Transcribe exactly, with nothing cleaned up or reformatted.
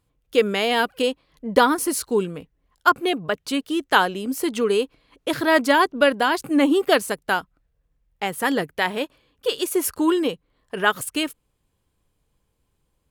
کہ میں آپ کے ڈانس اسکول میں اپنے بچے کی تعلیم سے جڑے اخراجات برداشت نہیں کر سکتا۔ ایسا لگتا ہے کہ اس اسکول نے رقص کے